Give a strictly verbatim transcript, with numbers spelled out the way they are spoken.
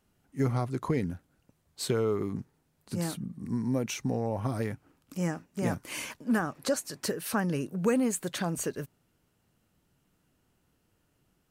you have the queen. So it's yeah. much more higher. Yeah, yeah, yeah. Now, just to, to finally, when is the transit of